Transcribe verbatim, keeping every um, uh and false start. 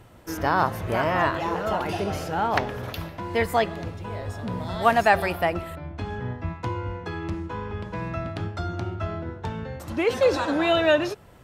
Stuff, yeah. Yeah, no, I think so. There's like one of everything. This is really, really, this